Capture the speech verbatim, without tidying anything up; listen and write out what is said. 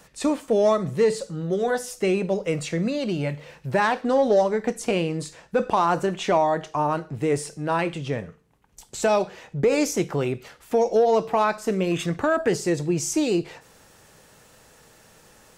to form this more stable intermediate that no longer contains the positive charge on this nitrogen. So basically, for all approximation purposes, we see